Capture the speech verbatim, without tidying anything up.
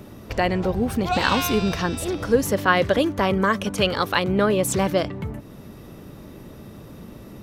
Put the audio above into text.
deinen Beruf nicht mehr ausüben kannst. Inclusify bringt dein Marketing auf ein neues Level.